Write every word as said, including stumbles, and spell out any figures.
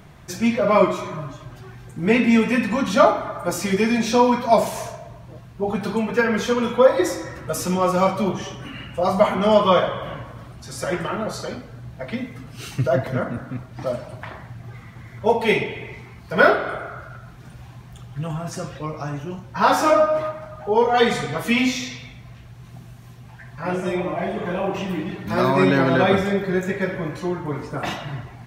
Speak about you. Maybe you did good job بس you didn't show it off. ممكن تكون بتعمل شغل كويس بس ما ظهرتوش فاصبح ان هو ضايع. استاذ سعيد معنا؟ استاذ سعيد؟ اكيد؟ متأكد ها؟ طيب. اوكي تمام؟ No HACCP or I S O. HACCP or I S O مفيش. handling analyzing critical control points.